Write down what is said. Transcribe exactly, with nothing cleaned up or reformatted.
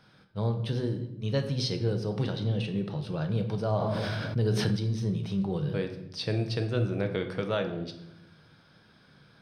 然后就是你在自己写歌的时候，不小心那个旋律跑出来，你也不知道那个曾经是你听过的。对，前前阵子那个刻在你